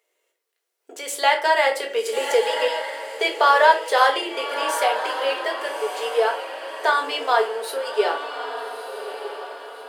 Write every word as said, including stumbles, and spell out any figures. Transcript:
जिसलै घरै च बिजली चली गेई ते पारा चाली डिग्री सैंटीग्रेड तक्कर पुज्जी गेआ तां में मायूस होई गेआ।